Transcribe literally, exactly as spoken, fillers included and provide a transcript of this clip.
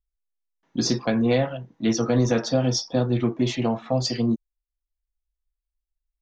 De cette manière, les organisateurs espèrent développer chez l'enfant sérénité.